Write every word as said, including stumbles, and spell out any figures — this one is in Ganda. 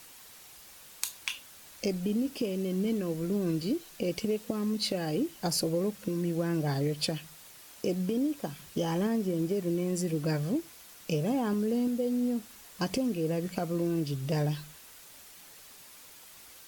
Ebbinika eno ennene obulungi eterekwamu caayi asobole okukuumibwa ng'ayokya. Ebbinika ya langi enjeru n'enzirugavu era ya mulembe nnyo ate ng'erabika bulungi ddala.